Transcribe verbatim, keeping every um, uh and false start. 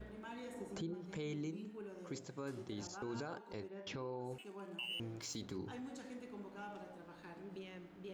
Tin Palin, Christopher de Souza, and Cho Si-do. Hay mucha gente convocada para trabajar. Bien, bien.